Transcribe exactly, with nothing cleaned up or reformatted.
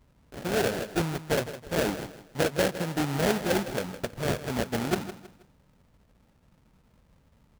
Clear in the first place that there can be no data apart from a belief.